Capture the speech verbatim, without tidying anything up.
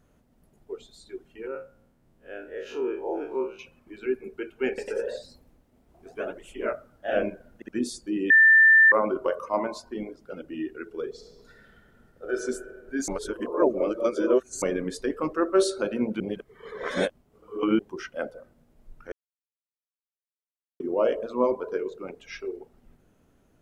Of course, it's still here. And actually, all code is written between steps. It's going to be here. And this, the surrounded by comments thing, is going to be replaced. This is this must be problem. I made a mistake on purpose. I didn't do need to push enter. Okay. U I as well, but I was going to show